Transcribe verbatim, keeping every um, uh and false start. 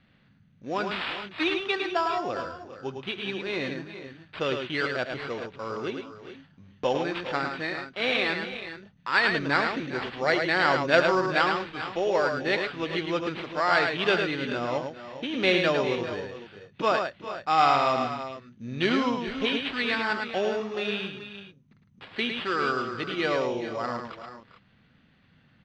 One stinking dollar will get you in to hear episodes early, bonus content, and I am announcing this right now, never announced before. Nick will be looking surprised. He doesn't even know. He may know a little bit. But, um, new Patreon-only feature video, I don't know.